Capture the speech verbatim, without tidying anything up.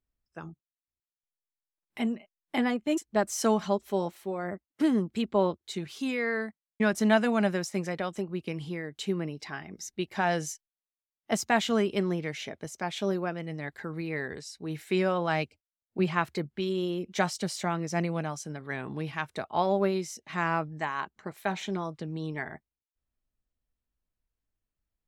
So, and and I think that's so helpful for people to hear. You know, it's another one of those things I don't think we can hear too many times, because especially in leadership, especially women in their careers, we feel like we have to be just as strong as anyone else in the room. We have to always have that professional demeanor.